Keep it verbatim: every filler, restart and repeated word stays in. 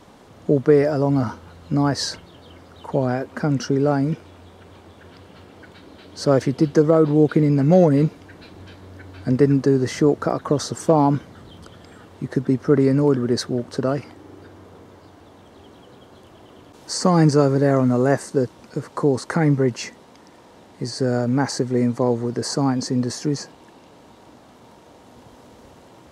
albeit along a nice quiet country lane. So if you did the road walking in the morning and didn't do the shortcut across the farm, you could be pretty annoyed with this walk today. Signs over there on the left that, of course, Cambridge is uh, massively involved with the science industries.